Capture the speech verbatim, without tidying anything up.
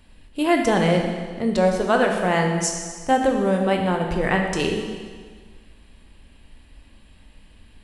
He had done it, in dearth of other friends, that the room might not appear empty.